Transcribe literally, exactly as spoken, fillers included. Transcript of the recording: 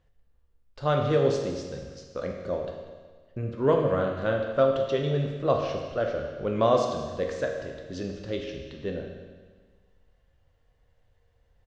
Time heals these things, thank God, and Romoran had felt a genuine flush of pleasure when Marston had accepted his invitation to dinner.